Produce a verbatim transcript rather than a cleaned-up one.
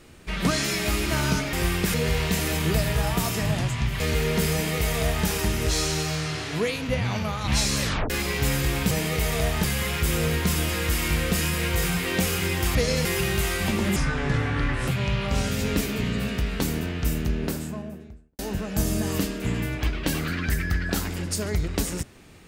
Rain down on me. I can tell you this is